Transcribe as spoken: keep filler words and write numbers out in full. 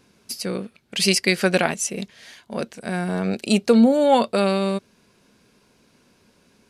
Російської Федерації. От. І тому